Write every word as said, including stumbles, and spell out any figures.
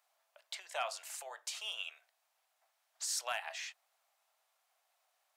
a two thousand fourteen slash